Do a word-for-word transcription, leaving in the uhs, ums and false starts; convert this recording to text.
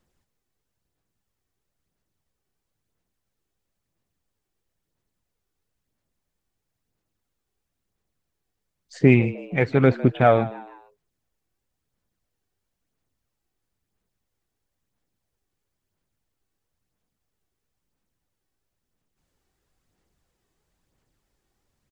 Sí, eso lo he escuchado.